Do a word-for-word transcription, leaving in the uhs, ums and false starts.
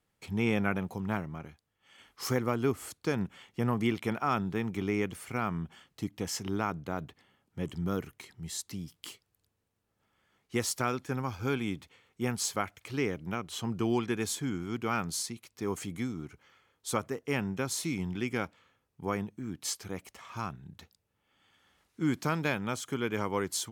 knä när den kom närmare. Själva luften genom vilken anden gled fram tycktes laddad med mörk mystik. Gestalten var höljd i en svart klädnad som dolde dess huvud och ansikte och figur, så att det enda synliga var en utsträckt hand. Utan denna skulle det ha varit svårt